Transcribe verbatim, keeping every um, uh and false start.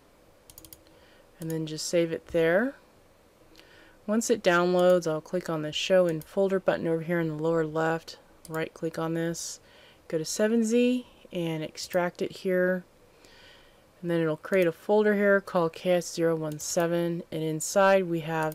and then just save it there. Once it downloads, I'll click on the Show in Folder button over here in the lower left, right click on this, go to seven Z and extract it here, and then it'll create a folder here called K S zero one seven, and inside we have